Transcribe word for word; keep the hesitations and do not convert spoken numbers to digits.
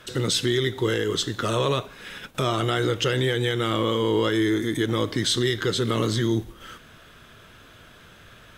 Na svili koja je oslikavala, a najznačajnija njena, jedna od tih slika se nalazi u